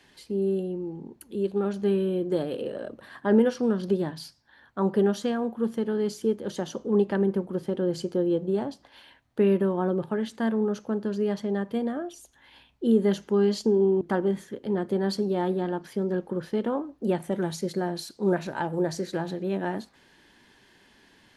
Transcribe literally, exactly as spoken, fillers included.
Sí, irnos de de al menos unos días, aunque no sea un crucero de siete, o sea, so únicamente un crucero de siete o diez días, pero a lo mejor estar unos cuantos días en Atenas y después, mm, tal vez en Atenas ya haya la opción del crucero y hacer las islas, unas algunas islas griegas.